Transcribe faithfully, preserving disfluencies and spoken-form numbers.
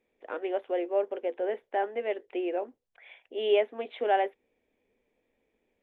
amigos voleibol, porque todo es tan divertido y es muy chula la